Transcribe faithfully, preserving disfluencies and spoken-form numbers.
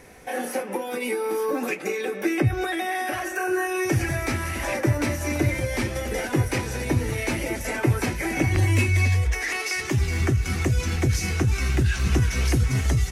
с тобою, быть нелюбимым. Остановись, это насилие. Прямо скажи мне, тему закрыли.